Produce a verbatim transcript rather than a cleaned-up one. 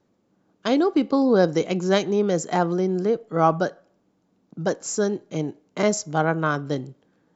I know people who have the exact name as Evelyn Lip Robert Ibbetson and S Varathan